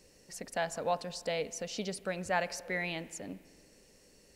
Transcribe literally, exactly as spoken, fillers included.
success at Walters State. So she just brings that experience and